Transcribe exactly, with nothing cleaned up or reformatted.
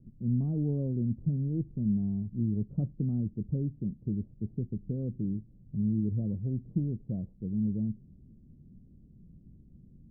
In my world, in ten years from now, we will customize the patient to the specific therapy, and we would have a whole tool chest of intervention.